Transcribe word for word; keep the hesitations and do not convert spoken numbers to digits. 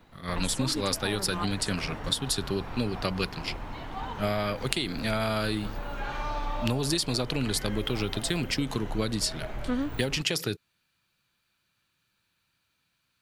Но смысл остается одним и тем же. По сути, это вот, ну, вот об этом же. А, окей. А, но вот здесь мы затронули с тобой тоже эту тему, чуйка руководителя. Угу. Я очень часто